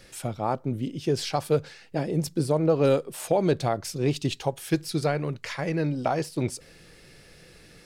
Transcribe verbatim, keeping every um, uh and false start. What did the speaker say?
verraten, wie ich es schaffe, ja, insbesondere vormittags richtig topfit zu sein und keinen Leistungs